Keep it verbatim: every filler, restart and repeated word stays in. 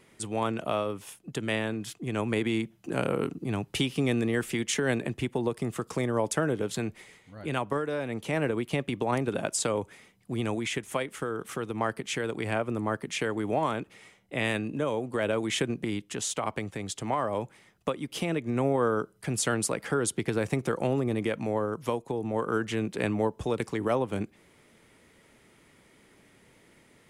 one of demand, you know, maybe, uh, you know, peaking in the near future and, and people looking for cleaner alternatives. And right. in Alberta and in Canada, we can't be blind to that. So, you know, we should fight for, for the market share that we have and the market share we want. And no, Greta, we shouldn't be just stopping things tomorrow. But you can't ignore concerns like hers, because I think they're only going to get more vocal, more urgent, and more politically relevant